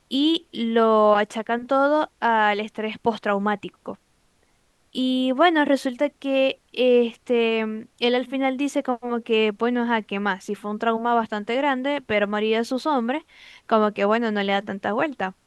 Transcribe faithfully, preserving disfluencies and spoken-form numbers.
y lo achacan todo al estrés postraumático. Y bueno, resulta que este, él al final dice como que, bueno, ajá, ¿qué más? Si fue un trauma bastante grande, pero morir a sus hombres, como que bueno, no le da tanta vuelta.